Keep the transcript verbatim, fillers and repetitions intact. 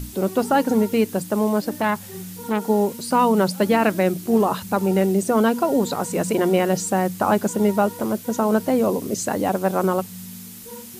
No, tuossa aikaisemmin viittasi, että muun muassa tämä niin kuin saunasta järveen pulahtaminen, niin se on aika uusi asia siinä mielessä, että aikaisemmin välttämättä saunat ei ollut missään järven rannalla.